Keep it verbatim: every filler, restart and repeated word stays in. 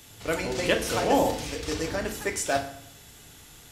But I mean, they, kind of, they, they kind of fixed that